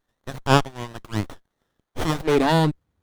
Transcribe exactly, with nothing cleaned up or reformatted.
is Babylon the Great. She has made all